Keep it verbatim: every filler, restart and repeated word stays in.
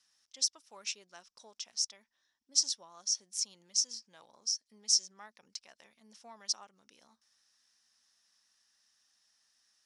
Just before she had left Colchester, Missus Wallace had seen Missus Knowles and Missus Markham together in the former's automobile.